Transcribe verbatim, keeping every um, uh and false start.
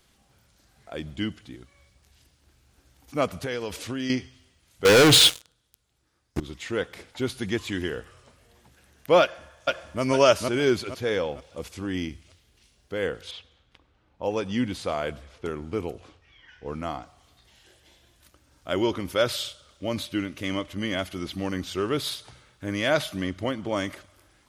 I duped you. It's not the tale of three bears. It was a trick just to get you here. But nonetheless, it is a tale of three bears. I'll let you decide if they're little or not. I will confess, one student came up to me after this morning's service, and he asked me point blank,